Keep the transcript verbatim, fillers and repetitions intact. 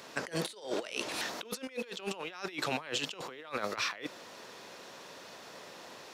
跟作为。独自面对种种压力，恐怕也是这回让两个孩子